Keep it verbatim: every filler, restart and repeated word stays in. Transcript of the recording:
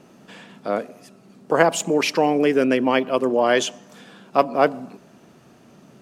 uh, perhaps more strongly than they might otherwise. I've, I've